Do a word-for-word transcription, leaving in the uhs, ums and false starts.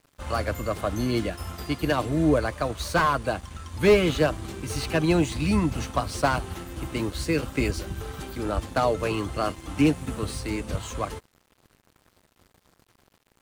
Traga toda a família, fique na rua, na calçada, veja esses caminhões lindos passar e tenho certeza que o Natal vai entrar dentro de você, da sua casa.